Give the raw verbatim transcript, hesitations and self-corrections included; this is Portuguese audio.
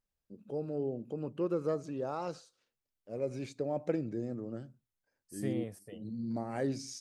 como, como todas as I As, elas estão aprendendo, né? E Sim, sim. mais